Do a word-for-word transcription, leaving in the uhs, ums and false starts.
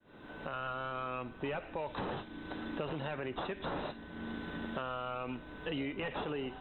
Um, the app box doesn't have any chips. Um, you actually